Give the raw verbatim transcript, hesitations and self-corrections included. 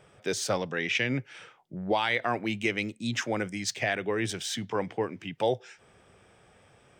this celebration. Why aren't we giving each one of these categories of super important people